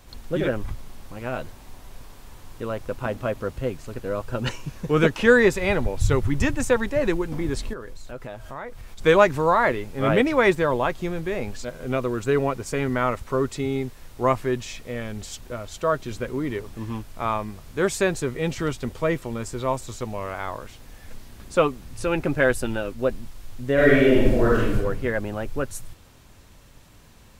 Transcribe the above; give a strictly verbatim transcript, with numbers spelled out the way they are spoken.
Look you at him. My God. You're like the Pied Piper of pigs. Look at, they're all coming. Well, they're curious animals. So if we did this every day, they wouldn't be this curious. Okay. All right. So they like variety. And right. in many ways, they are like human beings. In other words, they want the same amount of protein, roughage, and uh, starches that we do. Mm-hmm. um, their sense of interest and playfulness is also similar to ours. So, so in comparison, uh, what they're eating and foraging for here, I mean, like, what's